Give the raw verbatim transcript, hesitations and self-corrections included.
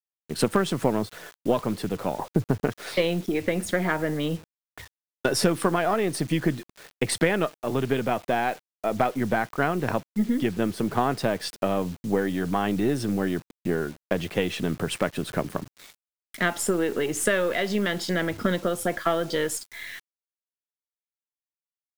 So first and foremost, welcome to the call. Thank you. Thanks for having me. So for my audience, if you could expand a little bit about that, about your background to help mm-hmm. give them some context of where your mind is and where your, your education and perspectives come from. Absolutely. So as you mentioned, I'm a clinical psychologist.